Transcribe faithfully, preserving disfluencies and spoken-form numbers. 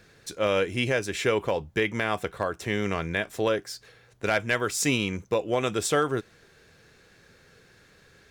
Uh, he has a show called Big Mouth, a cartoon on Netflix that I've never seen, but one of the servers